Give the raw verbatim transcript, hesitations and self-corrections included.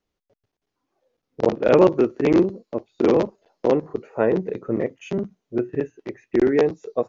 Whatever the thing observed, one could find a connection with his experience of it.